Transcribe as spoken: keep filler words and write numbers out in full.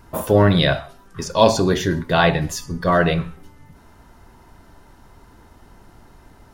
California is also issued guidance regarding